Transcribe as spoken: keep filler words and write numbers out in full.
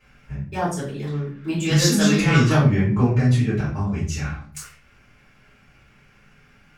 要怎么样？你觉得怎么样？你是不是可以让员工干脆就打包回家？